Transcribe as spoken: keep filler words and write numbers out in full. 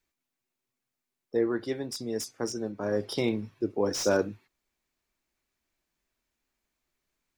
"They were given to me as present by a king," the boy said.